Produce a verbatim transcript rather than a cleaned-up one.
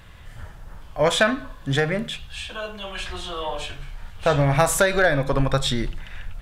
osiem? dziewięć? Średnio myślę, że osiem. 多分はっさいぐらいの子供たち